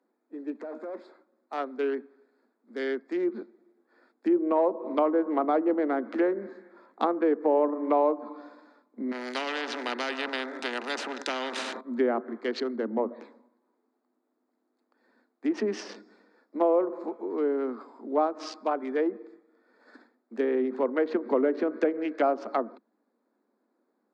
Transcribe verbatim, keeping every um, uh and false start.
indicators and the, the team, team node, knowledge management and claims, and the fourth node, knowledge management, the results, the application, the model. This is more uh, what's validate the information collection techniques and